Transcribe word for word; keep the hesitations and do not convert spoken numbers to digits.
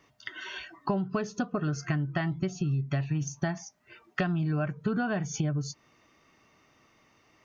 compuesto por los cantantes y guitarristas Camilo Arturo García Bustamante,